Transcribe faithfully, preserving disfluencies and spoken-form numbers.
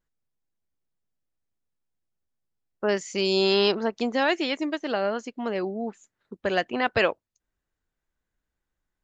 Pues sí, o sea, quién sabe si ella siempre se la ha dado así como de uff, super latina, pero